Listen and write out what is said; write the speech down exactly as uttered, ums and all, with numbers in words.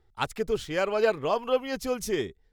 আজকে তো শেয়ার বাজার রমরমিয়ে চলছে।